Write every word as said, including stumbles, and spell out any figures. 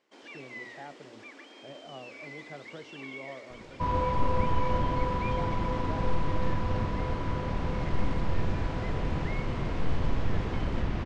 what's happening uh, and what kind of pressure we are on.